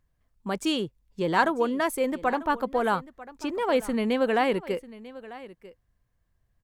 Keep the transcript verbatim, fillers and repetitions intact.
மச்சி, எல்லாரும் ஒன்னா சேர்ந்து படம் பாக்க போலாம். சின்ன வயசு நினைவுகளா இருக்கு.